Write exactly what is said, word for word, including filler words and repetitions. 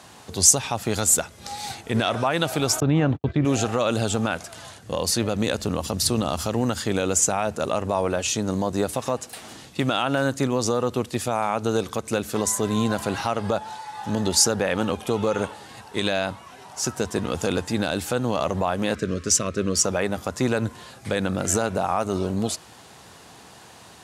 الصحة في غزة. إن أربعين فلسطينيا قتلوا جراء الهجمات، وأصيب مئة وخمسين آخرون خلال الساعات الأربع والعشرين الماضية فقط، فيما أعلنت الوزارة ارتفاع عدد القتلى الفلسطينيين في الحرب منذ السابع من أكتوبر إلى ستة وثلاثين ألفا وأربعمئة وتسعة وسبعين قتيلا، بينما زاد عدد المصابين